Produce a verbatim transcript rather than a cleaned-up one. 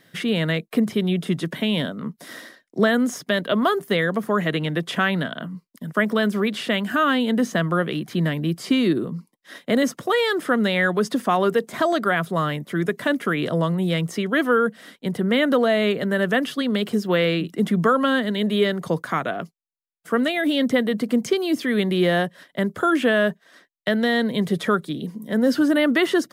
Oceanic continued to Japan. Lenz spent a month there before heading into China. And Frank Lenz reached Shanghai in December of eighteen ninety-two. And his plan from there was to follow the telegraph line through the country along the Yangtze River into Mandalay and then eventually make his way into Burma and India and Kolkata. From there, he intended to continue through India and Persia and then into Turkey. And this was an ambitious